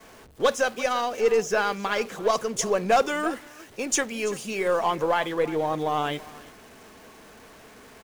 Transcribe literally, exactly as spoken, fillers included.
What's up, y'all? It is uh, Mike. Welcome to another interview here on Variety Radio Online.